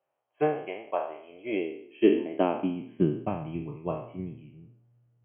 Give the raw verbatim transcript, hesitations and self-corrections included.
三年晚的一月是台大第一次办理委外经营。